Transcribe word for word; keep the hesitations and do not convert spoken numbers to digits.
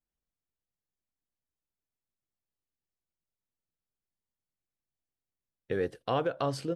Evet abi, aslında